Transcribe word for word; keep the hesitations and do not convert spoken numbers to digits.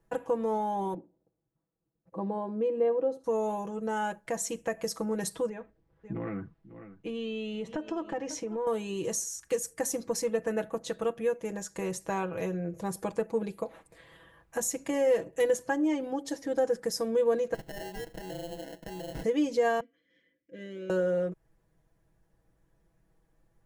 como, como mil euros por una casita que es como un estudio. Órale. Y está todo carísimo y es que es casi imposible tener coche propio, tienes que estar en transporte público. Así que en España hay muchas ciudades que son muy bonitas. Sevilla, eh,